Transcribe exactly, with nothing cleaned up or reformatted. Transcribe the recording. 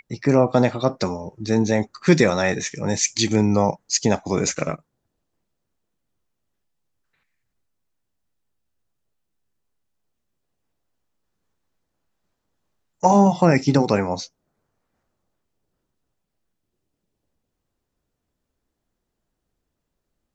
いくらお金かかっても全然苦ではないですけどね。自分の好きなことですから。ああ、はい、聞いたことあります。